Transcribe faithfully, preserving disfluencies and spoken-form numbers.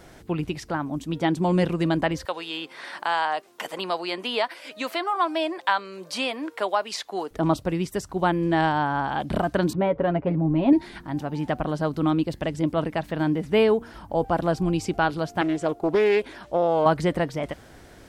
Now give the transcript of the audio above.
polítics, clar, amb uns mitjans molt més rudimentaris que, avui, eh, que tenim avui en dia, i ho fem normalment amb gent que ho ha viscut, amb els periodistes que ho van eh, retransmetre en aquell moment. Ens va visitar per les autonòmiques, per exemple, el Ricard Fernández Deu, o per les municipals, les Tànies Alcover, o etcètera, etcètera.